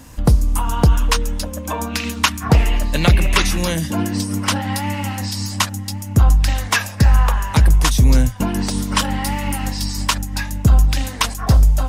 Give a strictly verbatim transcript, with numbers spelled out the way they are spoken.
And I can put you in. I can put you in.